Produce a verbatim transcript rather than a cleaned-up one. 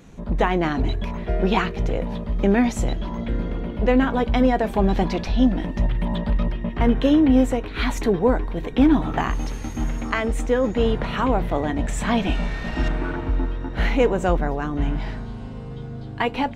Dynamic, reactive, immersive. They're not like any other form of entertainment. And game music has to work within all that and still be powerful and exciting. It was overwhelming. I kept